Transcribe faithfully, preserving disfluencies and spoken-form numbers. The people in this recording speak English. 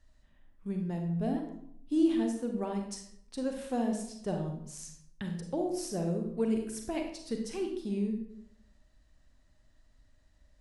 Remember, he has the right to the first dance and also will expect to take you